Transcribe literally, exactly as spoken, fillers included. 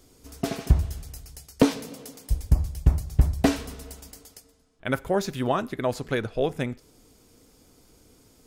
And of course, if you want, you can also play the whole thing